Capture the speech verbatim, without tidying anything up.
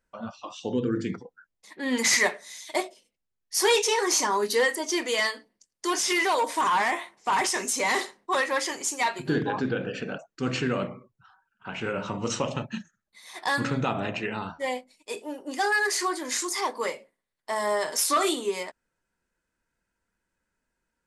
好像好好多都是进口的。嗯，是，哎，所以这样想，我觉得在这边多吃肉反而反而省钱，或者说性性价比更高。对的，对的，对，是的，多吃肉还是很不错的，补充嗯，蛋白质啊。对，诶你你刚刚说就是蔬菜贵，呃，所以